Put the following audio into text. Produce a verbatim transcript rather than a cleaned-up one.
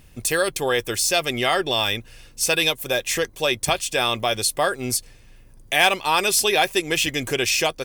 territory at their seven-yard line, setting up for that trick play touchdown by the Spartans. Adam, honestly, I think Michigan could have shut the